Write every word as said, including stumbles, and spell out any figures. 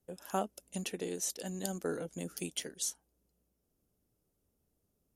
Hupp introduced a number of new features.